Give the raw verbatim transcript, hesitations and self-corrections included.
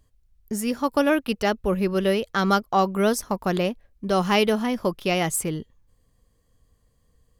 যিসকলৰ কিতাপ পঢ়িবলৈ আমাক অগ্ৰজসকলে দহাই দহাই সকীয়াই আছিল